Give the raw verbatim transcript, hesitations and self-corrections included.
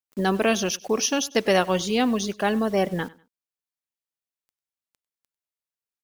Nombrosos cursos de pedagogia musical moderna.